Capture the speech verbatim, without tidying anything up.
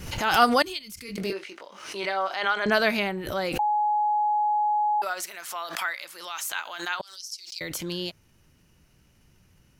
On one hand, it's good to be with people, you know, and on another hand, like, I was going to fall apart if we lost that one. That one was too dear to me.